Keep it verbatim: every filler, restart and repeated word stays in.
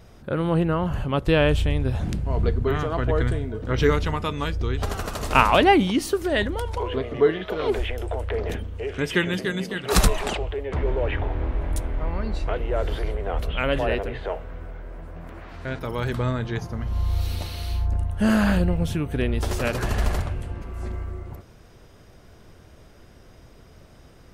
Eu não morri não, eu matei a Ashe ainda. Ó, o Blackbird ah, tá na porta crer. ainda. Eu achei que ela tinha matado nós dois. Ah, olha isso, velho, uma mão. Blackbird entrou. Na esquerda, na esquerda, na esquerda. Aonde? Aliados eliminados. Ah, na direita. É, tava rebanando na direita também. Ah, eu não consigo crer nisso, sério.